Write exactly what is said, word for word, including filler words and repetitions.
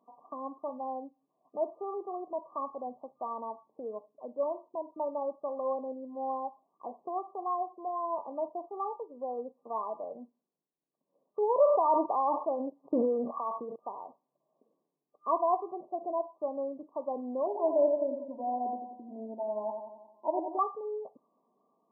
a compliment. And I truly believe my confidence has gone up too. I don't spend my nights alone anymore. I socialize more, and my social life is really thriving. So what is that is all thanks to doing Coffee Plus. I've also been taking up swimming because I'm no longer going to wear a bikini at all. And it's left me